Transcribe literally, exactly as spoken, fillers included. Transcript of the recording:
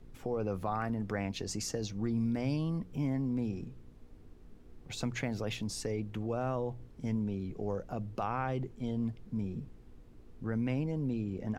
for the vine and branches. He says, remain in me. Or some translations say, dwell in me, or abide in me. Remain in me, and